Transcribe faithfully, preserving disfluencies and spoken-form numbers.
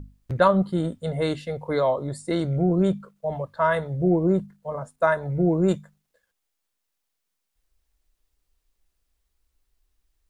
donkey in Haitian Creole. You say bourrique one more time, bourrique one last time, bourrique.